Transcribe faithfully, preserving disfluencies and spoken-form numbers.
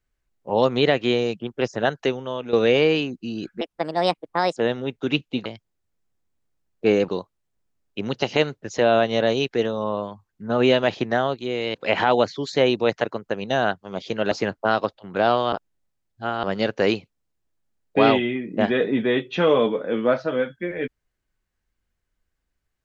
Oh, mira, qué, qué impresionante. Uno lo ve y, y de hecho, también lo había escuchado y se ve muy turístico. Que, y mucha gente se va a bañar ahí, pero no había imaginado que es agua sucia y puede estar contaminada. Me imagino la si no estaba acostumbrado a, a bañarte ahí. Sí, Wow, y ya. de, y de hecho eh, vas a ver que